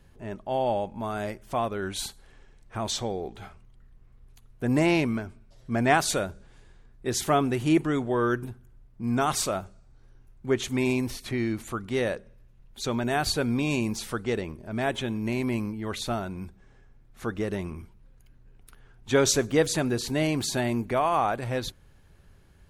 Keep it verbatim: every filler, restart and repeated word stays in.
and all my father's household. The name Manasseh is from the Hebrew word nasa, which means to forget. So Manasseh means forgetting. Imagine naming your son forgetting. Joseph gives him this name saying, God has